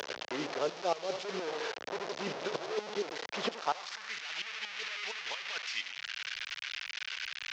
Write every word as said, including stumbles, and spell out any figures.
এই গানটা আমার জন্য কিছু খারাপ